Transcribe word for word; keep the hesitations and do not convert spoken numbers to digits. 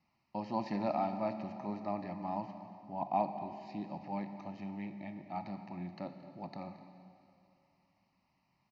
Associated are advised to close down their mouths while out to sea, avoid consuming any other polluted water.